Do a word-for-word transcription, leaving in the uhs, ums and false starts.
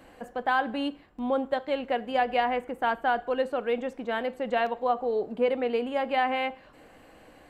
अस्पताल भी मुंतकिल कर दिया गया है। इसके साथ साथ पुलिस और रेंजर्स की जानिब से जाए वक़ुआ को घेरे में ले लिया गया है।